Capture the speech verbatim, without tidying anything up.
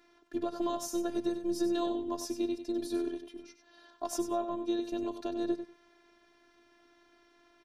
Bir bakıma aslında hedefimizin ne olması gerektiğini bize öğretiyor. Asıl varmam gereken nokta nerede?